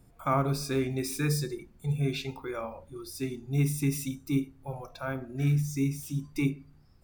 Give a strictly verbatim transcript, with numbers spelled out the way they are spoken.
how to say necessity in Haitian Creole. You'll say nécessité one more time. Nécessité.